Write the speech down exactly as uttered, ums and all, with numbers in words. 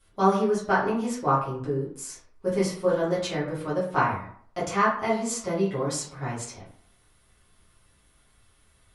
While he was buttoning his walking boots, with his foot on the chair before the fire, a tap at his study door surprised him.